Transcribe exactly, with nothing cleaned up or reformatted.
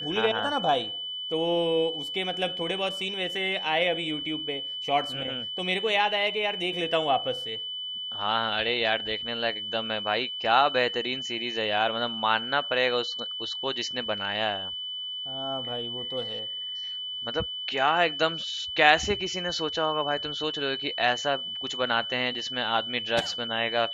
भूल हाँ, गया था ना भाई, तो उसके मतलब थोड़े बहुत सीन वैसे आए अभी यूट्यूब पे शॉर्ट्स में, तो मेरे को याद आया कि यार देख लेता हूँ वापस से। हाँ अरे यार देखने लायक एकदम है भाई, क्या बेहतरीन सीरीज है यार, मतलब मानना पड़ेगा उस, उसको जिसने बनाया है। हाँ भाई वो तो है। मतलब क्या एकदम स- कैसे किसी ने सोचा होगा भाई, तुम सोच रहे हो कि ऐसा कुछ बनाते हैं जिसमें आदमी ड्रग्स बनाएगा